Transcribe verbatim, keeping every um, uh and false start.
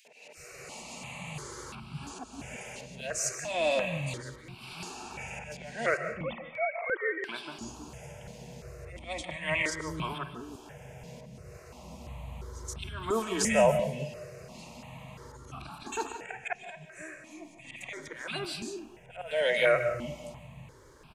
Let's go. You're moving yourself. Oh, there we go.